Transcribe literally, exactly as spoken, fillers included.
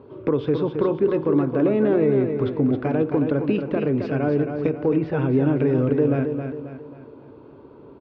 procesos propios de Cormagdalena, de pues convocar al contratista, revisar a ver qué pólizas habían alrededor de la